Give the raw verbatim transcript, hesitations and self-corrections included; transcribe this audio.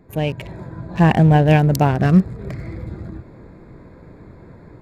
It's like patent leather on the bottom.